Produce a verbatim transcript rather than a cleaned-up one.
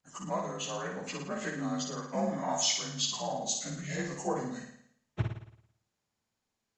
Mothers are able to recognize their own offspring's calls and behave accordingly.